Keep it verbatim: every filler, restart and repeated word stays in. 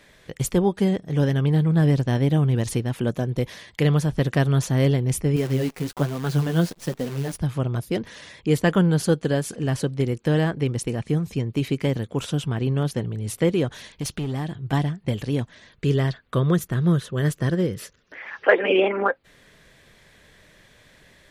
Este buque lo denominan una verdadera universidad flotante. Queremos acercarnos a él en este día de hoy, que es cuando más o menos se termina esta formación. Y está con nosotras la subdirectora de Investigación Científica y Recursos Marinos del Ministerio. Es Pilar Vara del Río. Pilar, ¿cómo estamos? Buenas tardes. Pues muy bien, muy...